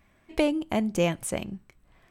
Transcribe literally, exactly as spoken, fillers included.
and dancing.